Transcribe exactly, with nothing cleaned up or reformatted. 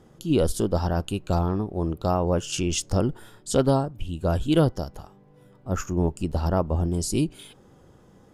की अश्रुधारा के कारण उनका वक्ष स्थल सदा भीगा ही रहता था। अश्रुओं की धारा बहने से